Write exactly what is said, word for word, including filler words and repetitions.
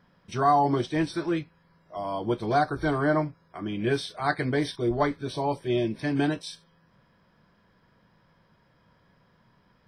dry almost instantly uh, with the lacquer thinner in them. I mean, this, I can basically wipe this off in ten minutes.